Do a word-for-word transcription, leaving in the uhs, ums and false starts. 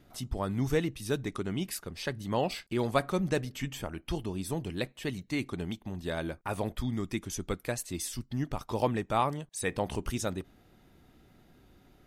parti pour un nouvel épisode d'Economics comme chaque dimanche et on va comme d'habitude faire le tour d'horizon de l'actualité économique mondiale. Avant tout, notez que ce podcast est soutenu par Quorum l'épargne, cette entreprise indépendante.